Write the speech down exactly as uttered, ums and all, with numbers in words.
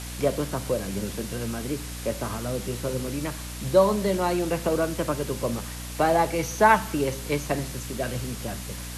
Ya tú estás fuera, y en el centro de Madrid, que estás al lado de Tirso de Molina, donde no hay un restaurante para que tú comas, para que sacies esas necesidades iniciantes.